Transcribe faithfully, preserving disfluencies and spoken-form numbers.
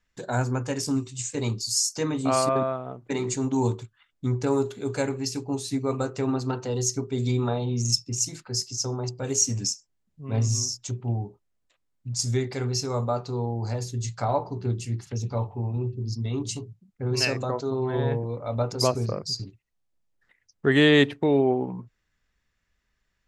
as matérias são muito diferentes, o sistema de ensino é Ah, diferente um do outro. Então, eu, eu quero ver se eu consigo abater umas matérias que eu peguei mais específicas, que são mais parecidas. uhum. Mas, tipo, se ver, quero ver se eu abato o resto de cálculo, que eu tive que fazer cálculo um, infelizmente. Quero ver se eu É, cálculo é abato, abato as coisas, embaçado. assim. Porque, tipo,